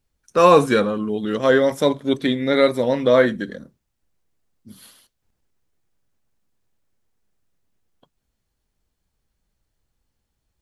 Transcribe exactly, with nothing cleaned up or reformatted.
Daha az yararlı oluyor. Hayvansal proteinler her zaman daha iyidir yani.